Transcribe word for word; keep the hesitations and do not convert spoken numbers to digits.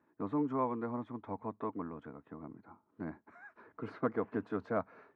여성 조합원들의 환호성은 더 컸던 걸로 제가 기억합니다. 네, 그럴 수밖에 없겠죠. 자,